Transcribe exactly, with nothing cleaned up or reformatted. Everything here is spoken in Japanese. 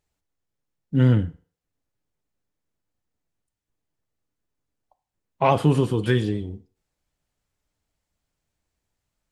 うん。あ、そうそうそう、ぜひぜひ。